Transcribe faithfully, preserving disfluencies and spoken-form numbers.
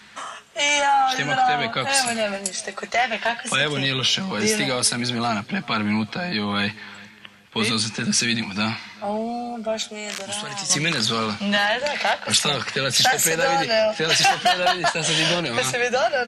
Šta ima kod tebe, kako si? Evo nema ništa, kod tebe, kako si? Pa evo nije loše, stigao sam iz Milana pre par minuta i ovaj... Pozvao sam te da se vidimo, da. O, baš mi je drago. U stvari ti si mene zvala. Da, da, kako? A šta, htjela si što pre da vidi, htjela si što pre da vidi šta sam ti doneo, a? Da si mi doneo?